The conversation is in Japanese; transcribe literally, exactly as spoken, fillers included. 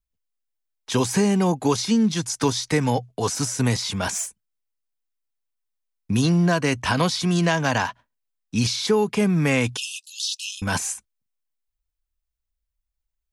女性の護身術としてもおすすめします。みんなで楽しみながら一生懸命稽古しています。